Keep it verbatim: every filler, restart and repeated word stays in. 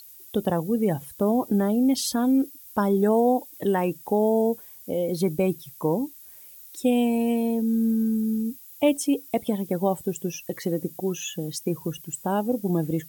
το τραγούδι αυτό να είναι σαν παλιό λαϊκό ε, ζεμπέκικο και έτσι έπιασα κι εγώ αυτούς τους εξαιρετικούς στίχους του Σταύρου που με βρίσκουν